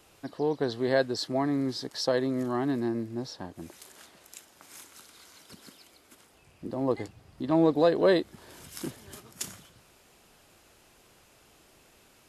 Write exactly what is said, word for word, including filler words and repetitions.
Cool, because we had this morning's exciting run and then this happened. You don't look you don't look lightweight.